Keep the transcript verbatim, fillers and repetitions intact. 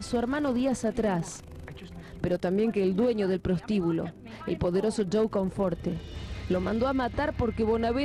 su hermano días atrás, pero también que el dueño del prostíbulo, el poderoso Joe Conforte, lo mandó a matar porque Bonavera